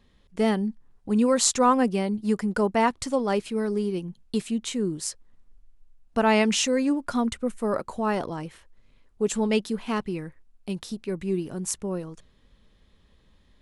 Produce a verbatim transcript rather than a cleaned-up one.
Then, when you are strong again, you can go back to the life you are leading, if you choose. But I am sure you will come to prefer a quiet life, which will make you happier and keep your beauty unspoiled.